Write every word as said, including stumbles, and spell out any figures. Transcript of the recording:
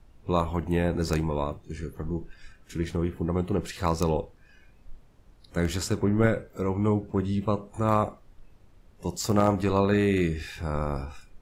byla hodně nezajímavá, protože opravdu příliš nových fundamentů nepřicházelo. Takže se pojďme rovnou podívat na to, co nám dělali